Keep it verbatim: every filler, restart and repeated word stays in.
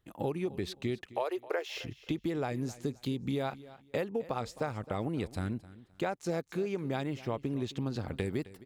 Oreo biscuit اورِک brush T P lines تہٕ کییا elbow pasta ہٹاوُن یژھان، کیٛاہ ژٕ ہٮ۪کہٕ یِم میانہِ شاپنگ لسٹہٕ منٛز ہٹٲوِتھ؟